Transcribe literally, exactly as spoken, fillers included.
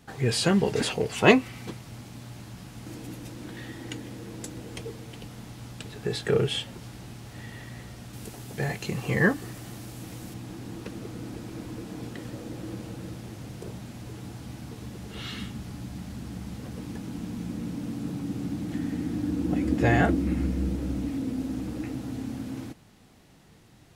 reassemble this whole thing. So this goes back in here. Like that.